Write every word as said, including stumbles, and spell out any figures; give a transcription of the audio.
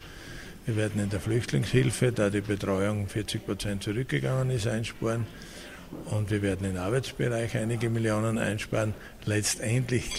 Wir werden in der Flüchtlingshilfe, da die Betreuung vierzig Prozent zurückgegangen ist, einsparen. Und wir werden im Arbeitsbereich einige Millionen einsparen. Letztendlich